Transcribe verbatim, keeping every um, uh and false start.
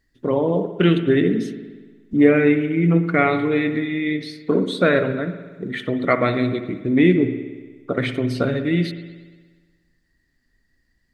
próprios deles. E aí, no caso, eles trouxeram, né? Eles estão trabalhando aqui comigo, prestando serviço.